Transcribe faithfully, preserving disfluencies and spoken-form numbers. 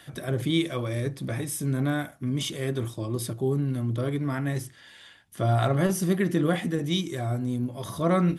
انا في اوقات بحس ان انا مش قادر خالص اكون متواجد مع ناس. فانا بحس فكرة الوحدة دي يعني مؤخرا